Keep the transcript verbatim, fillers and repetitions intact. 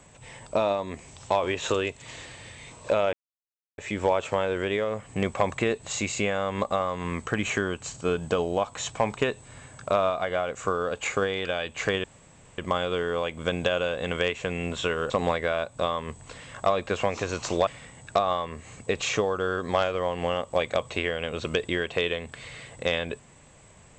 Um, obviously, uh, if you've watched my other video, new pump kit, C C M, um, pretty sure it's the deluxe pump kit. Uh, I got it for a trade. I traded my other, like, Vendetta Innovations or something like that. Um, I like this one because it's light. Um, it's shorter. My other one went, like, up to here, and it was a bit irritating. And